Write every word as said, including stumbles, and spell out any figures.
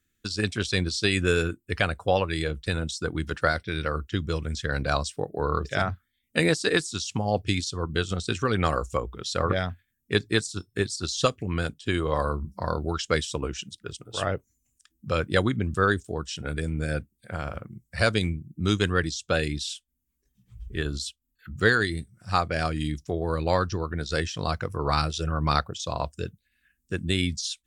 It's interesting to see the the kind of quality of tenants that we've attracted at our two buildings here in Dallas-Fort Worth. Yeah. And it's, it's a small piece of our business. It's really not our focus. Our, yeah. It, it's it's a supplement to our, our workspace solutions business. Right. But yeah, we've been very fortunate in that um, having move-in ready space is very high value for a large organization like a Verizon or a Microsoft that that needs